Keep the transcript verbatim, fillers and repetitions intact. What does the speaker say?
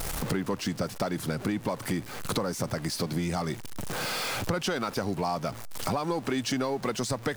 pripočítať tarifné príplatky, ktoré sa takisto dvíhali. Prečo je na ťahu vláda? Hlavnou príčinou, prečo sa pek